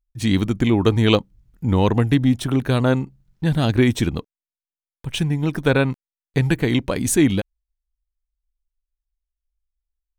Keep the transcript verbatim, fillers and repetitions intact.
ജീവിതത്തിലുടനീളം നോർമണ്ടി ബീച്ചുകൾ കാണാൻ ഞാൻ ആഗ്രഹിച്ചിരുന്നു, പക്ഷേ നിങ്ങൾക്ക് തരാൻ എന്റെ കൈയിൽ പൈസയില്ല.